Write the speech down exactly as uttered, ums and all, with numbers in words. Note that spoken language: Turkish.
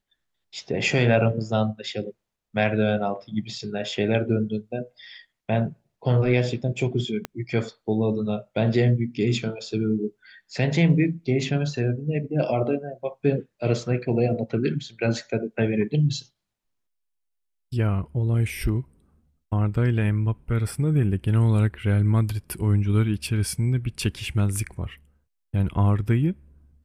İşte şöyle aramızda anlaşalım. Merdiven altı gibisinden şeyler döndüğünde ben konuda gerçekten çok üzüyorum ülke futbolu adına. Bence en büyük gelişmeme sebebi bu. Sence en büyük gelişmeme sebebi ne? Bir de Arda ile Mbappe arasındaki olayı anlatabilir misin? Birazcık daha detay verebilir misin? Ya olay şu. Arda ile Mbappe arasında değil de genel olarak Real Madrid oyuncuları içerisinde bir çekişmezlik var. Yani Arda'yı